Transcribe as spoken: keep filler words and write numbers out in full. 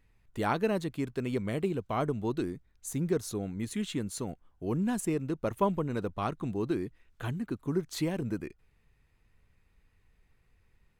தியாகராஜ கீர்த்தனைய மேடையில பாடும்போது சிங்கர்ஸும் மியூசிஷியன்ஸும் ஒன்னா சேர்ந்து பெர்ஃபார்ம் பண்ணுனத பார்க்கும்போது கண்ணுக்கு குளிர்ச்சியா இருந்தது.